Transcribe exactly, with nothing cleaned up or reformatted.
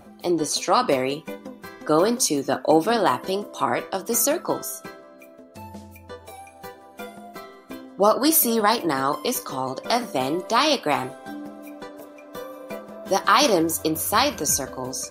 and the strawberry go into the overlapping part of the circles. What we see right now is called a Venn diagram. The items inside the circles